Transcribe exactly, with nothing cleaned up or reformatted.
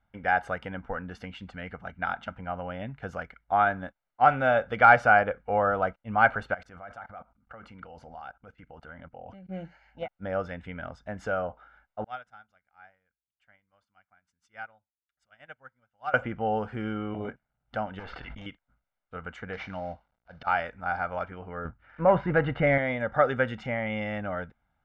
think that's like an important distinction to make of like not jumping all the way in, because like on on the the guy side, or like in my perspective, I talk about protein goals a lot with people during a bowl, mm-hmm. yeah. males and females. And so a lot of times, like I train most of my clients in Seattle, so I end up working with a lot of people who don't just eat sort of a traditional a diet, and I have a lot of people who are mostly vegetarian or partly vegetarian, or